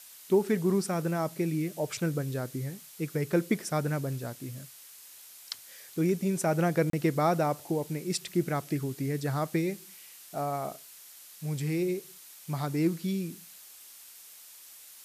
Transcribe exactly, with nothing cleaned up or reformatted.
तो फिर गुरु साधना आपके लिए ऑप्शनल बन जाती है, एक वैकल्पिक साधना बन जाती है। तो ये तीन साधना करने के बाद आपको अपने इष्ट की प्राप्ति होती है, जहाँ पे आ, मुझे महादेव की